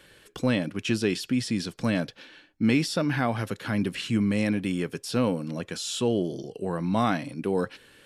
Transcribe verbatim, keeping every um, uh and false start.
plant, which is a species of plant, may somehow have a kind of humanity of its own, like a soul or a mind, or